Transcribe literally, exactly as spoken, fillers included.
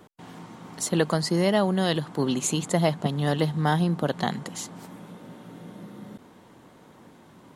Se lo considera uno de los publicistas españoles más importantes.